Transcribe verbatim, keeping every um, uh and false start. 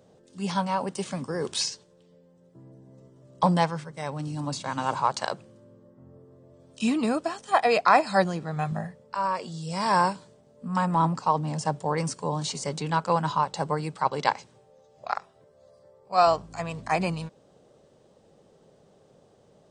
we hung out with different groups. I'll never forget when you almost drowned in that hot tub. You knew about that? I mean, I hardly remember. Uh, yeah. My mom called me. I was at boarding school, and she said, do not go in a hot tub or you'd probably die. Wow. Well, I mean, I didn't even...